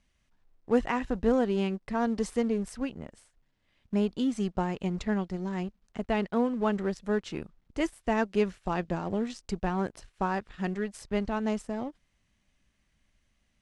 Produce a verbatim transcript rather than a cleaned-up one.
with affability and condescending sweetness, made easy by internal delight at thine own wondrous virtue. Didst thou give five dollars to balance five hundred spent on thyself?